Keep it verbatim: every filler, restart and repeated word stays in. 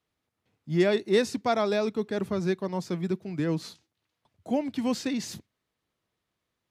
E é esse paralelo que eu quero fazer com a nossa vida com Deus. Como que você